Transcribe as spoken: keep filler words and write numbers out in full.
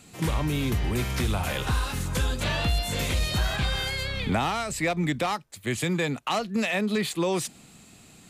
Ami Rick Delisle. Na, Sie haben gedacht, wir sind den Alten endlich los.